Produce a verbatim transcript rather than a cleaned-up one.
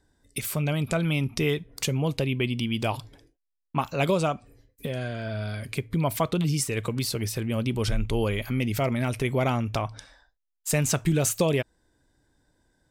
e fondamentalmente c'è molta ripetitività. Ma la cosa eh, che più mi ha fatto desistere è che ho visto che servivano tipo cento ore, a me di farmene altre quaranta senza più la storia